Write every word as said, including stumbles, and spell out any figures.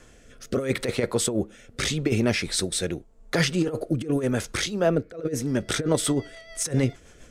V projektech, jako jsou Příběhy našich sousedů, každý rok udělujeme v přímém televizním přenosu ceny